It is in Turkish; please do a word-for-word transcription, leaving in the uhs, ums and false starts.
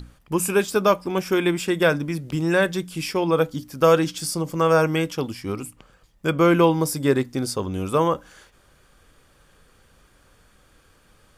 Bu süreçte de aklıma şöyle bir şey geldi. Biz binlerce kişi olarak iktidarı işçi sınıfına vermeye çalışıyoruz. Ve böyle olması gerektiğini savunuyoruz ama